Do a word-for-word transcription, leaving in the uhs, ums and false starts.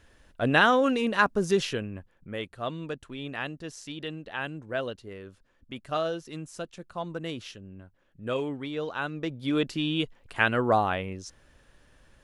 A noun in apposition may come between antecedent and relative, because in such a combination no real ambiguity can arise.